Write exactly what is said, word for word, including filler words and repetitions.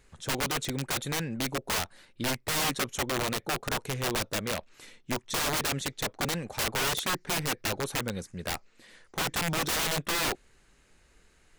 적어도 지금까지는 미국과 일대일 접촉을 원했고 그렇게 해왔다며 육자회담식 접근은 과거에 실패했다고 설명했습니다. 볼튼 보좌관은 또